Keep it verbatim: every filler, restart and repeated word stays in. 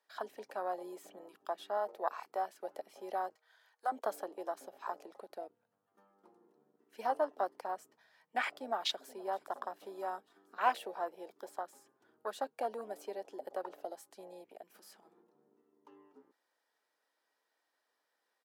خلف الكواليس من نقاشات وأحداث وتأثيرات لم تصل إلى صفحات الكتب. في هذا البودكاست نحكي مع شخصيات ثقافية عاشوا هذه القصص وشكلوا مسيرة الأدب الفلسطيني بأنفسهم.